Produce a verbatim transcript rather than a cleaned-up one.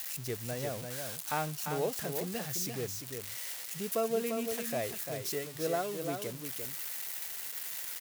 जोबनायाव आं न'आव थांफिननो हासिगोन। दीपावलीनि थाखाय मोनसे गोलाव विकेन्ड